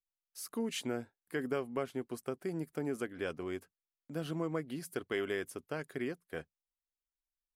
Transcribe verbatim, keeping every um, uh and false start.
Скучно, когда в башню пустоты никто не заглядывает. Даже мой магистр появляется так редко.